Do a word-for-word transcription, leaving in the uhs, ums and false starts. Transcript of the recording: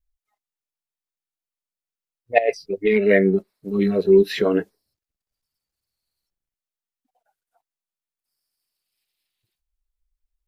Adesso mi arrendo, voglio una soluzione.